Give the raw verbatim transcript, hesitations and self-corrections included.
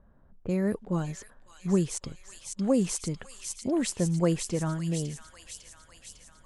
There it was, wasted, wasted, worse than wasted on me.